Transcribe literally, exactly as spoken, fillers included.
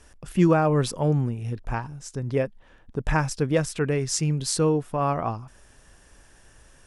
A few hours only had passed, and yet the past of yesterday seemed so far off.